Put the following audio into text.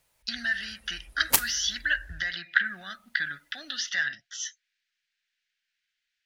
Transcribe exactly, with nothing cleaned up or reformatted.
Il m'avait été impossible d'aller plus loin que le pont d'Austerlitz.